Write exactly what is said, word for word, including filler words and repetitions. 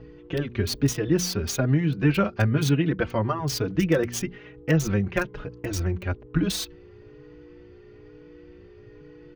Quelques spécialistes s'amusent déjà à mesurer les performances des Galaxy S vingt-quatre, S vingt-quatre Plus